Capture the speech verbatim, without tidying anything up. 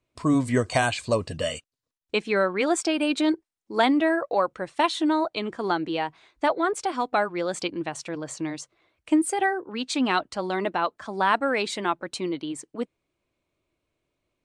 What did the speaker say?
Prove your cash flow today. If you're a real estate agent, lender, or professional in Colombia that wants to help our real estate investor listeners, consider reaching out to learn about collaboration opportunities with